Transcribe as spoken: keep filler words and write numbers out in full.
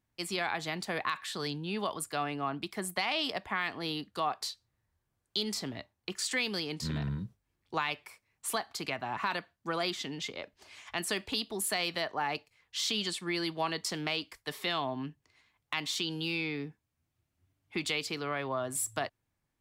Ezio Argento actually knew what was going on, because they apparently got intimate, extremely intimate, mm. like slept together, had a relationship. And so people say that, like, she just really wanted to make the film and she knew who J T Leroy was, but